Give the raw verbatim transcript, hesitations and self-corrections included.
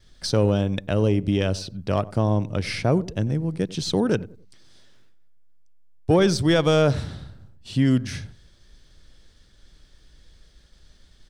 X O N L A B S dot com a shout, and they will get you sorted. Boys, we have a huge